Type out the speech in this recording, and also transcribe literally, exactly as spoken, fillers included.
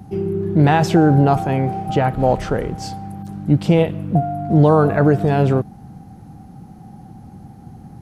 Master of nothing, jack of all trades. You can't learn everything that is required.